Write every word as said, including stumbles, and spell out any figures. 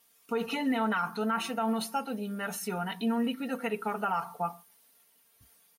Poiché il neonato nasce da uno stato di immersione in un liquido che ricorda l'acqua.